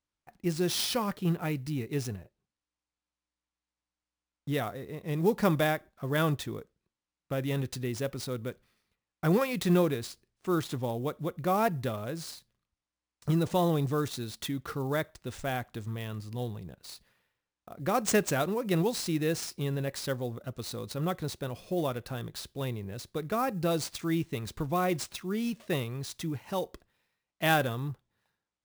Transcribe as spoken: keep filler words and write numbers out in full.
is a shocking idea, isn't it? Yeah, and we'll come back around to it by the end of today's episode, but I want you to notice, first of all, what, what God does in the following verses to correct the fact of man's loneliness. Uh, God sets out, and again, we'll see this in the next several episodes. I'm not going to spend a whole lot of time explaining this, but God does three things, provides three things to help Adam